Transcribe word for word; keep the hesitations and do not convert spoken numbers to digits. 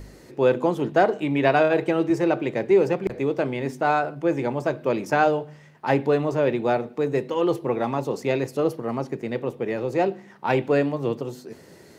poder consultar y mirar a ver qué nos dice el aplicativo. Ese aplicativo también está, pues digamos, actualizado. Ahí podemos averiguar pues de todos los programas sociales, todos los programas que tiene Prosperidad Social. Ahí podemos nosotros